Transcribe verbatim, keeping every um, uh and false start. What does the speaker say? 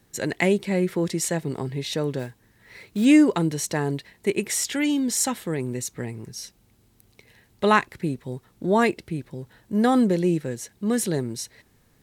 an A K forty-seven on his shoulder. You understand the extreme suffering this brings. Black people, white people, non-believers, Muslims,